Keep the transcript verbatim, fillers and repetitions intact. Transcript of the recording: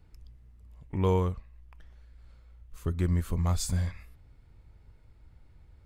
Lord, forgive me for my sin.